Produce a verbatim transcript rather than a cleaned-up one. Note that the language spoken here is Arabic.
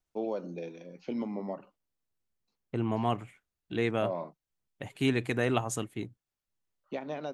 هو ال- فيلم الممر. الممر؟ ليه بقى؟ اه. احكي لي كده، ايه اللي حصل فيه؟ يعني انا